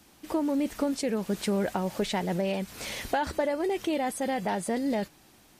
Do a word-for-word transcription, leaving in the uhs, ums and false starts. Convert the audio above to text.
کوم امید کوم چې روغ جوړ او خوشاله وي. په خبرونه کې را سره د ځل